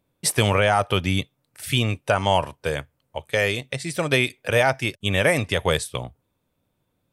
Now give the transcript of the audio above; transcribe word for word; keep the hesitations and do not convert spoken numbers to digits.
esiste un reato di finta morte, ok? Esistono dei reati inerenti a questo.